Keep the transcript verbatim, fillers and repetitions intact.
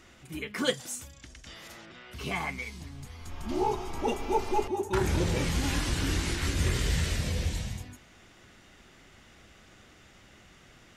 The Eclipse Cannon.